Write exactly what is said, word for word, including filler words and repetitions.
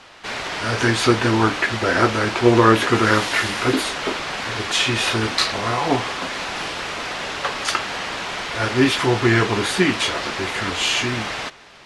Uh, they said they weren't too bad. I told her I was going to have treatments, and she said, well, at least we'll be able to see each other, because she